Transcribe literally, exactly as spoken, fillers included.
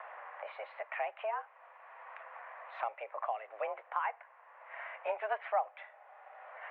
This is the trachea. Some people call it windpipe. Into the throat.